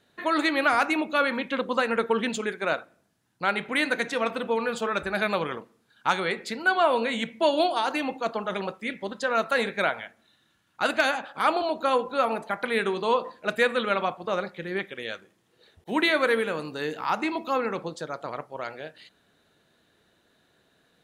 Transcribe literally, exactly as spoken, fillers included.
கொள்கை என அதிமுகவை மீட்டெடுப்பதா என்னோட கொள்கைன்னு சொல்லியிருக்கிறார். நான் இப்படியே இந்த கட்சியை வளர்த்துட்டு போகணும்னு சொல்ற தினகரன் அவர்களும். ஆகவே சின்னமா அவங்க இப்பவும் அதிமுக தொண்டர்கள் மத்தியில் பொதுச்செயலாளர் தான் இருக்கிறாங்க. அதுக்காக அமமுகவுக்கு அவங்க கட்டளை இடுவதோ இல்லை தேர்தல் வேலை பார்ப்பதோ அதெல்லாம் கிடையவே கிடையாது. கூடிய விரைவில் வந்து அதிமுகவினோட பொதுச்செயலாளர் தான் வரப்போறாங்க.